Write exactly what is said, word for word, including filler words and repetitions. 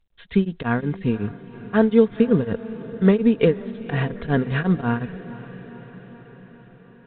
guarantee, and you'll feel it. Maybe it's a head-turning handbag,